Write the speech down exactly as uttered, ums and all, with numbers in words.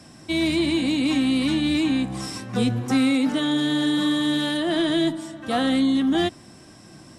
Gitti de gelme.